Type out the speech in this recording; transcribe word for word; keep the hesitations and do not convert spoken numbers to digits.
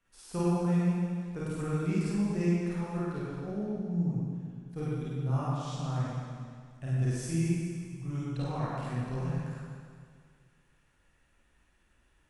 So many that for a little they covered the whole moon, though it did not shine, and the sea grew dark and black.